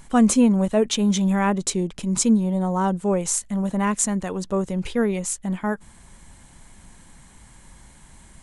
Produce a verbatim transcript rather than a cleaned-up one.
Fantine, without changing her attitude, continued in a loud voice and with an accent that was both imperious and heart.